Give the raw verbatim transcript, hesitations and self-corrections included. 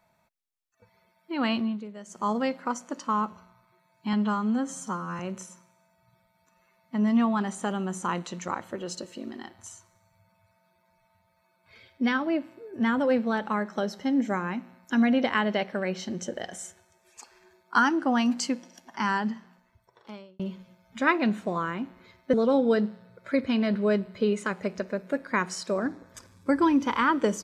Anyway, and you do this all the way across the top and on the sides. And then you'll want to set them aside to dry for just a few minutes. Now, we've, now that we've let our clothespin dry, I'm ready to add a decoration to this. I'm going to add a dragonfly, the little wood, pre-painted wood piece I picked up at the craft store. We're going to add this